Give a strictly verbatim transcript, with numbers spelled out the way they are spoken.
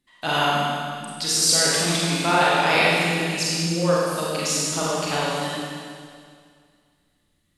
um, just the start of twenty twenty-five, I, I think there needs to be more focus in public health and